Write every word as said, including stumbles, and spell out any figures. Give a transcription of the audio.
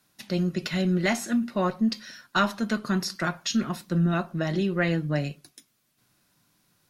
Rafting became less important after the construction of the Murg Valley Railway.